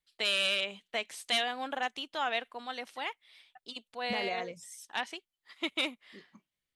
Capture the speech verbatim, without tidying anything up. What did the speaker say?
te texteo en un ratito a ver cómo le fue y Dale, dale. pues así.